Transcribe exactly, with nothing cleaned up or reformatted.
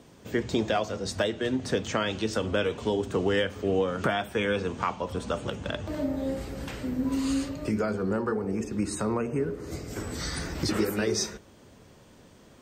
fifteen thousand as a stipend to try and get some better clothes to wear for craft fairs and pop-ups and stuff like that. Do you guys remember when there used to be sunlight here? Used to be a nice